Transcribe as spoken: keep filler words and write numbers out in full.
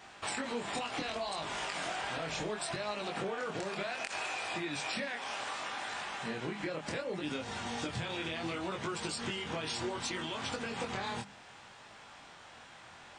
Struble fought that off. Now Schwartz down in the corner. Horvat is checked. And we've got a penalty. The, the penalty to Emler. What a burst of speed by Schwartz here. Looks to make the pass.